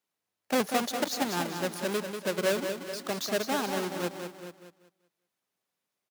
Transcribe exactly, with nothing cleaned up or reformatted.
El fons personal de Felip Febreu es conserva a Melbourne.